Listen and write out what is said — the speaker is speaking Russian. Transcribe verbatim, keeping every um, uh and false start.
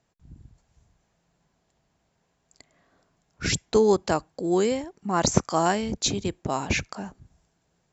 что такое морская черепашка